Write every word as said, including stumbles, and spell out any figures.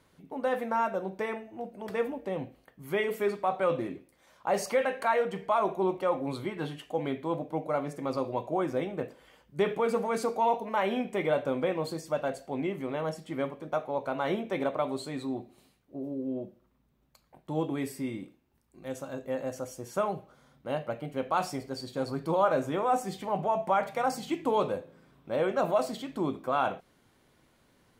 Não deve nada, não temo, não, não devo, não temo. Veio, fez o papel dele. A esquerda caiu de pau, eu coloquei alguns vídeos, a gente comentou, eu vou procurar ver se tem mais alguma coisa ainda. Depois eu vou ver se eu coloco na íntegra também, não sei se vai estar disponível, né? Mas se tiver, eu vou tentar colocar na íntegra para vocês o, o todo esse essa, essa sessão, né? Para quem tiver paciência de assistir às oito horas, eu assisti uma boa parte, quero assistir toda, né? Eu ainda vou assistir tudo, claro.